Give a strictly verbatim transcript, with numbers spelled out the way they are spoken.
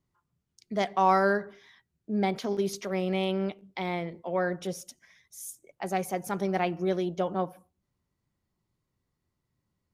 that are mentally straining and, or just, as I said, something that I really don't know if